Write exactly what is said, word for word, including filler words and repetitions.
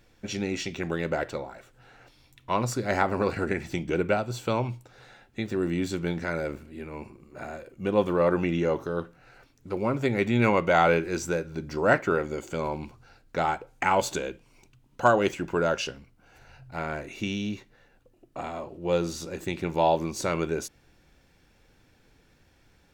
imagination can bring it back to life. Honestly, I haven't really heard anything good about this film. I think the reviews have been kind of, you know, uh, middle of the road or mediocre. The one thing I do know about it is that the director of the film got ousted partway through production. Uh, he uh, was, I think, involved in some of this